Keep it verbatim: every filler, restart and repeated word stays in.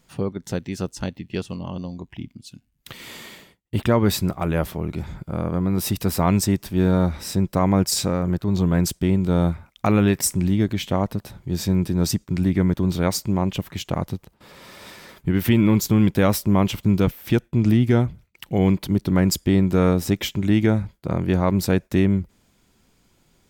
Folgezeit dieser Zeit, die dir so in Erinnerung geblieben sind? Ich glaube, es sind alle Erfolge. Äh, wenn man sich das ansieht, wir sind damals äh, mit unserem eins B in der allerletzten Liga gestartet. Wir sind in der siebten Liga mit unserer ersten Mannschaft gestartet. Wir befinden uns nun mit der ersten Mannschaft in der vierten Liga und mit dem eins B in der sechsten Liga. Da wir haben seitdem